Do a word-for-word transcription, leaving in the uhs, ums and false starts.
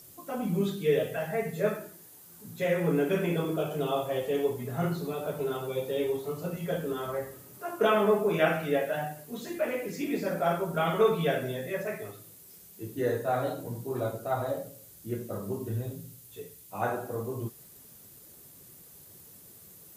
तब यूज किया जाता है जब चाहे वो नगर निगम का चुनाव है, चाहे वो विधानसभा का चुनाव है, चाहे वो संसदीय का चुनाव है, तब ब्राह्मणों को याद किया जाता है। उससे पहले किसी भी सरकार को ब्राह्मणों की याद नहीं आती। ऐसा क्यों? देखिए ऐसा है, उनको लगता है ये प्रबुद्ध है, आज प्रबुद्ध